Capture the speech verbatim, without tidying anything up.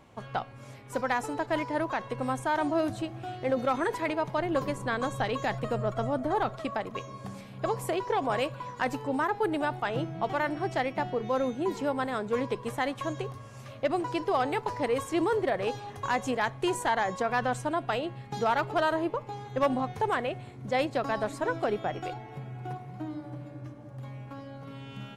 भक्त सेपटे आसंता काली ठारू कार्तिक मास आरंभ होउछि एणु ग्रहण छाड़िबा परे लोके स्नान सारी कार्तिक व्रत मध्य रखि पारिबे एवं सेही क्रम आज कुमार पूर्णिमा पई अपराह्न चारिटा पूर्वरु ही झियो माने अंजलि टेकी सारी छंती एवं किंतु अन्य पक्षरे श्रीमंदिर रे आज राति सारा जगा दर्शन पई द्वार खोला रहिबो एवं भक्त माने जाई जगा दर्शन करि पारिबे।